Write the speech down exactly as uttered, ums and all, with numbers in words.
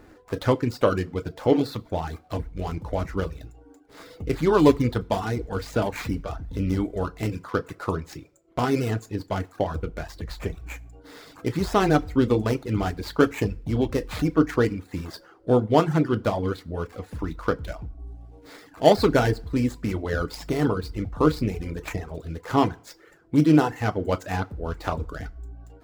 The token started with a total supply of one quadrillion. If you are looking to buy or sell Shiba in new or any cryptocurrency, Binance is by far the best exchange. If you sign up through the link in my description, you will get cheaper trading fees or one hundred dollars worth of free crypto. Also guys, please be aware of scammers impersonating the channel in the comments. We do not have a WhatsApp or a Telegram.